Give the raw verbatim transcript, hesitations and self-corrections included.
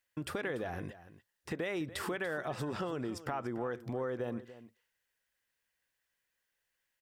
Twitter then. Today, Twitter alone is probably worth more than